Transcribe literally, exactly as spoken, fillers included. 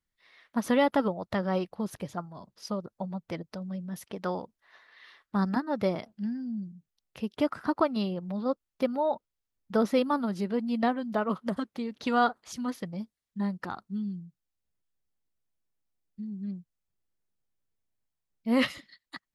まあ、それは多分お互い、コウスケさんもそう思ってると思いますけど、まあ、なので、うん、結局過去に戻っても、どうせ今の自分になるんだろうなっていう気はしますね。なんか、うん。うんうん。え、